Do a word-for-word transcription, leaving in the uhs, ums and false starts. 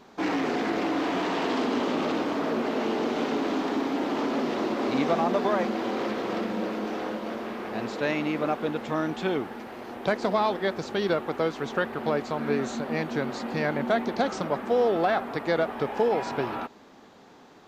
Even on the brake. And staying even up into turn two. Takes a while to get the speed up with those restrictor plates on these engines, Ken. In fact, it takes them a full lap to get up to full speed.